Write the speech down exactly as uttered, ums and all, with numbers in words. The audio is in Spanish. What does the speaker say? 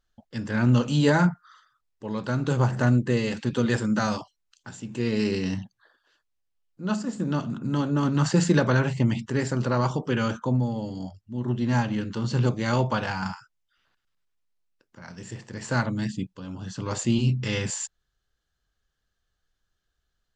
entrenando I A, por lo tanto es bastante, estoy todo el día sentado. Así que no sé si, no, no, no, no sé si la palabra es que me estresa el trabajo, pero es como muy rutinario. Entonces lo que hago para, para desestresarme, si podemos decirlo así, es